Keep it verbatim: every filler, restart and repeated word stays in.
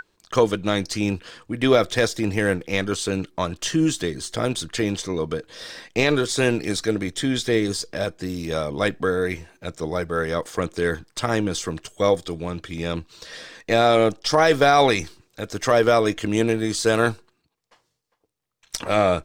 COVID nineteen. We do have testing here in Anderson on Tuesdays. Times have changed a little bit. Anderson is going to be Tuesdays at the uh, library, at the library out front there. Time is from twelve to one p.m. Uh, Tri-Valley, at the Tri-Valley Community Center. Uh,